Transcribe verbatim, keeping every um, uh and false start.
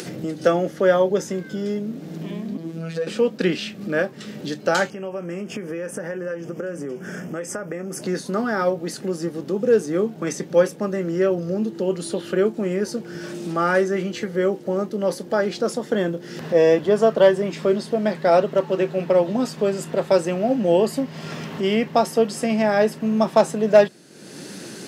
Então foi algo assim que nos deixou triste, né? De estar aqui novamente e ver essa realidade do Brasil. Nós sabemos que isso não é algo exclusivo do Brasil. Com esse pós-pandemia, o mundo todo sofreu com isso, mas a gente vê o quanto o nosso país está sofrendo. É, dias atrás a gente foi no supermercado para poder comprar algumas coisas para fazer um almoço e passou de cem reais com uma facilidade.